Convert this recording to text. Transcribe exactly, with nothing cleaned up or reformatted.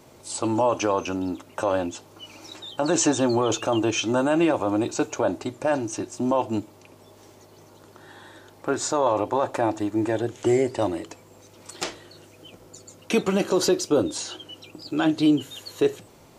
some more Georgian coins, and this is in worse condition than any of them, and it's a twenty pence. It's modern, but it's so horrible I can't even get a date on it. Cupra nickel sixpence, nineteen fifty.